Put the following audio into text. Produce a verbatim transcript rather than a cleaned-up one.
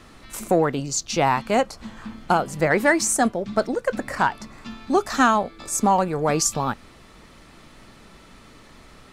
forties jacket. Uh, it's very, very simple, but look at the cut. Look how small your waistline.